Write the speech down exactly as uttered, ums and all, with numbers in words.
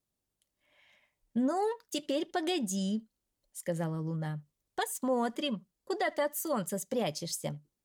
«Ну, теперь погоди», — сказала Луна. «Посмотрим, куда ты от солнца спрячешься.